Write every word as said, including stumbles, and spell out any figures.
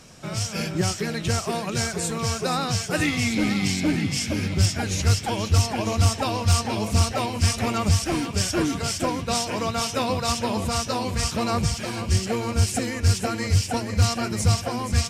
یقین که اهل سودا علی به عشق تو دار و ندارم و فدا میکنم به عشق تو دار و ندارم و فدا میکنم میون سینه زنی خودم صفا میکنم